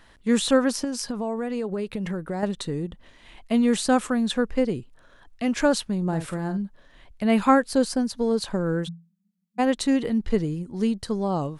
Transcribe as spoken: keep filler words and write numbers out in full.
Your services have already awakened her gratitude, and your sufferings her pity. And trust me, my friend, in a heart so sensible as hers, gratitude and pity lead to love.